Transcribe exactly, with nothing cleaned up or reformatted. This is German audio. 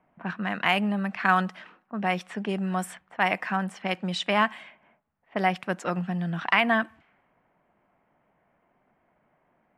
einfach meinem eigenen Account, wobei ich zugeben muss, zwei Accounts fällt mir schwer. Vielleicht wird es irgendwann nur noch einer.